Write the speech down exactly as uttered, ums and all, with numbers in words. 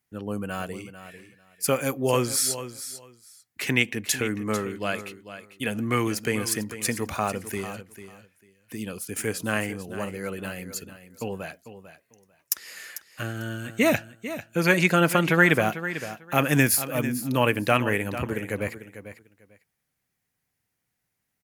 the Illuminati. Illuminati. So it was, so it was connected, connected to Mu, like, like you know, the Mu as being a central, central part of their, part of their the, you know, it's their first name or one of their early names and all that. All that. Uh, yeah, yeah, it was actually kind of fun to read about. Um, and there's, I'm not even done reading. I'm probably going to go back.